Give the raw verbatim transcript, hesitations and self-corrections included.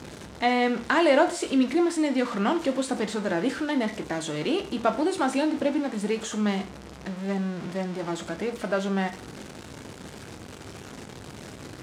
Ε, άλλη ερώτηση. Η μικρή μας είναι δύο χρονών και όπως τα περισσότερα δείχνουν είναι αρκετά ζωηρή. Οι παππούδες μας λένε ότι πρέπει να τις ρίξουμε. Δεν, δεν διαβάζω κάτι. Φαντάζομαι.